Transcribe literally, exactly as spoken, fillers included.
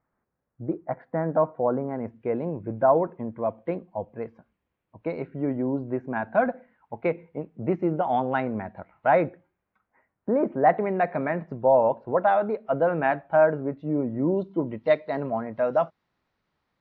the extent of falling and scaling without interrupting operation. Okay, if you use this method, okay, in, this is the online method, right? Please let me in the comments box what are the other methods which you use to detect and monitor the